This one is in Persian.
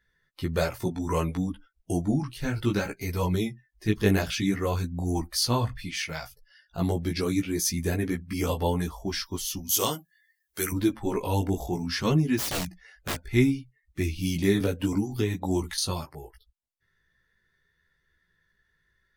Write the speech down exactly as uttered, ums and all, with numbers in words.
که برف و بوران بود عبور کرد و در ادامه طبق نقشه راه گرگسار پیش رفت، اما به جای رسیدن به بیابان خشک و سوزان به رود پرآب و خروشانی رسید و پی به حیله و دروغ گرگسار برد.